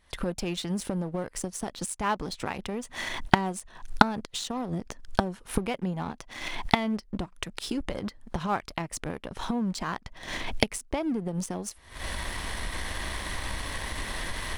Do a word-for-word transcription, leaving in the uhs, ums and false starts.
quotations from the works of such established writers as Aunt Charlotte of Forget-Me-Not and Doctor Cupid, the heart expert of Home Chat, expended themselves